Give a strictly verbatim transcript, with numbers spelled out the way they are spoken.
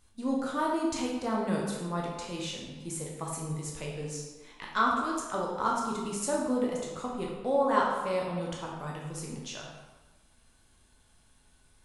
"You will kindly take down notes from my dictation," he said, fussing with his papers, "and afterwards I will ask you to be so good as to copy it all out fair on your typewriter for signature."